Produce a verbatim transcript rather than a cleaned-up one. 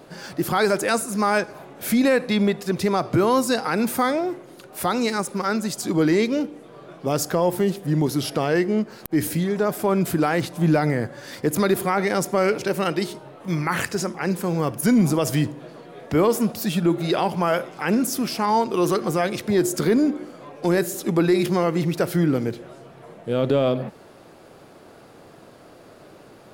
Die Frage ist als erstes mal, viele, die mit dem Thema Börse anfangen, fangen ja erstmal an, sich zu überlegen, was kaufe ich, wie muss es steigen, wie viel davon, vielleicht wie lange. Jetzt mal die Frage erstmal, Stefan, an dich, macht es am Anfang überhaupt Sinn, sowas wie Börsenpsychologie auch mal anzuschauen, oder sollte man sagen, ich bin jetzt drin und jetzt überlege ich mal, wie ich mich da fühle damit? Ja, da